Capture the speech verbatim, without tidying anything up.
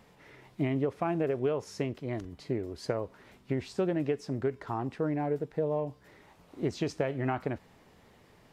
And you'll find that it will sink in too. So you're still going to get some good contouring out of the pillow. It's just that you're not going to